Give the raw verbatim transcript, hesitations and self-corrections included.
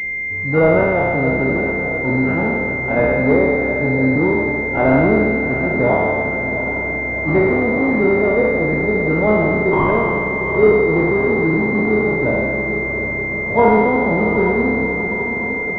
Dalam teman-teman, umumnya A F G, Hindu, Alami, et cetera. Il est inutile de regarder pour des groupes de moins de dix lecteurs et il est possible de multiplier sur place. Trois exemples sont disponibles